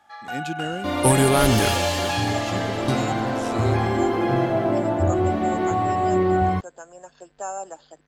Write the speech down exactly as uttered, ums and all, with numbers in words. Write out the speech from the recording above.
Engineering. Orlando. También afectaba la